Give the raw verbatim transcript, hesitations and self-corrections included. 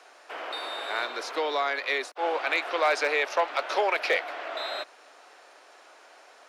And the scoreline is for an equaliser here from a corner kick.